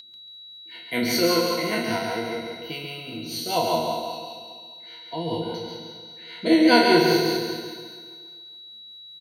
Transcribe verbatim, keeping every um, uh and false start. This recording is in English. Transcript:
And so anti King Saul. All of it. Maybe I just